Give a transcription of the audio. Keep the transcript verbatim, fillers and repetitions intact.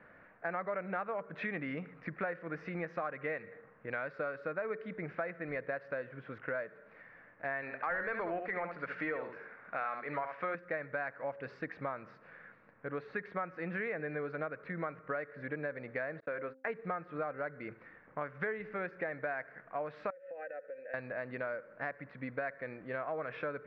And I got another opportunity to play for the senior side again, you know. So, so they were keeping faith in me at that stage, which was great. And I remember walking onto the field um, in my first game back after six months. It was six months injury, and then there was another two-month break because we didn't have any games. So it was eight months without rugby. My very first game back, I was so fired up and, and, and you know, happy to be back. And, you know, I want to show the